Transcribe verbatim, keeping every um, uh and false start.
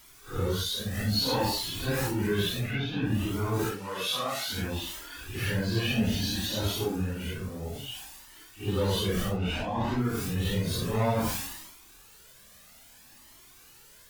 Those investors interested in developing more soft skills to transition into successful leadership roles. He is also a published author, maintains a blog,